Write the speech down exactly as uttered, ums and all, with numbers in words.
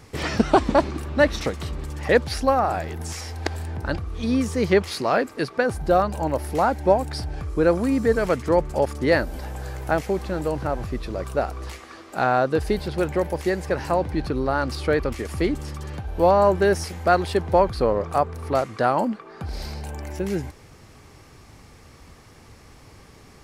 Next trick, hip slides. An easy hip slide is best done on a flat box with a wee bit of a drop off the end. I unfortunately don't have a feature like that. Uh, the features with a drop off the ends can help you to land straight onto your feet, while this battleship box, or up, flat, down, since it's